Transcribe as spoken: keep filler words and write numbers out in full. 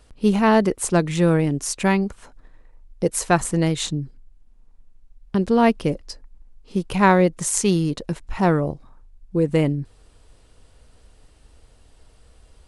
He had its luxuriant strength, its fascination. And like it, he carried the seed of peril within.